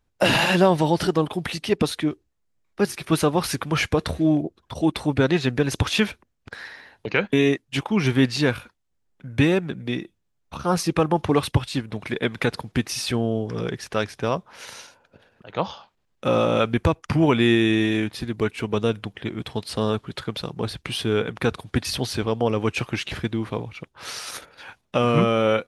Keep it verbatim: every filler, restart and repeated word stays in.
Euh, Là, on va rentrer dans le compliqué parce que, en fait, ce qu'il faut savoir, c'est que moi, je suis pas trop, trop, trop berné. J'aime bien les sportifs. Ok? Et du coup, je vais dire B M, mais principalement pour leurs sportifs, donc les M quatre compétitions, euh, et cetera, et cetera. D'accord? Euh, mais pas pour les, tu sais, les voitures banales, donc les E trente-cinq ou les trucs comme ça. Moi, c'est plus euh, M quatre compétition, c'est vraiment la voiture que je kifferais de ouf à avoir, tu vois. Mhm. Euh,